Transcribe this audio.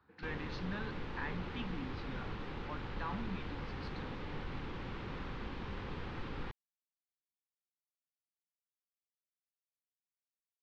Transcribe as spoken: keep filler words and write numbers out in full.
The traditional Anti-Glacier or town meeting system